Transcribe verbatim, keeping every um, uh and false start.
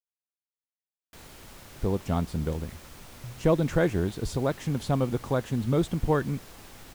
Philip Johnson Building. Sheldon Treasures, a selection of some of the collection's most important